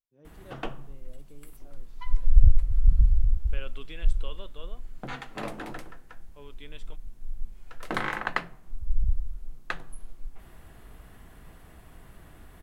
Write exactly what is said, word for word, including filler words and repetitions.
Hay que ir a donde hay que ir, ¿sabes? Pero tú tienes todo, todo. O tienes como...